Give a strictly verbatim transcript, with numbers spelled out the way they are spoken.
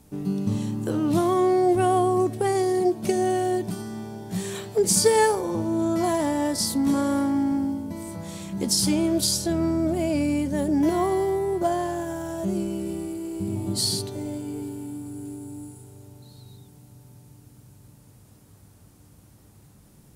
The long road went good until last month. It seems to me that nobody stays.